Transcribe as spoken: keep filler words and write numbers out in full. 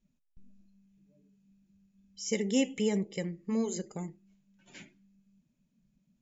сергей пенкин музыка